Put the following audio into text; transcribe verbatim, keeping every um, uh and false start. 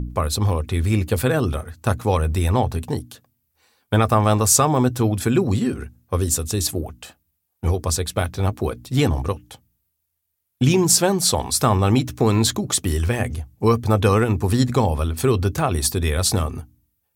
som hör till vilka föräldrar tack vare D N A-teknik. Men att använda samma metod för lodjur har visat sig svårt. Nu hoppas experterna på ett genombrott. Linn Svensson stannar mitt på en skogsbilväg och öppnar dörren på vid gavel för att detaljstudera snön.